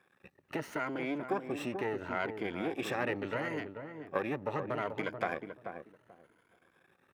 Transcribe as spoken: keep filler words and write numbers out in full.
کہ سامعین کو خوشی کے اظہار کے لیے اشارے مل رہے ہیں اور یہ بہت بناوٹی لگتا ہے۔